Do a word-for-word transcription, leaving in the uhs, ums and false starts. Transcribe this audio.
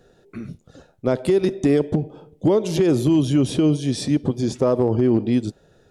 Naquele tempo, quando Jesus e os seus discípulos estavam reunidos